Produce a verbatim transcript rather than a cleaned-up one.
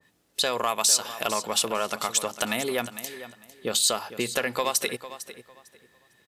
seuraavassa elokuvassa vuodelta kaksituhattaneljä, jossa Peterin kovasti